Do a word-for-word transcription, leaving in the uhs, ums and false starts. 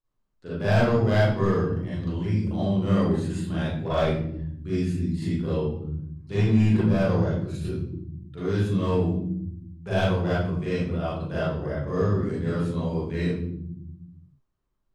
The battle rapper and the lead owner, which is Smack White, Beasley, Chico, they need the battle rappers too. There is no battle rap event without the battle rapper, and there's no event